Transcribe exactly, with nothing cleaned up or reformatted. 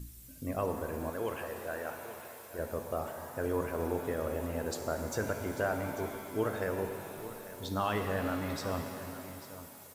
niin alun perin mä olin urheilija ja, ja tota, kävin urheilulukioon ja niin edespäin. Et sen takia tämä niinku urheilu aiheena, niin se on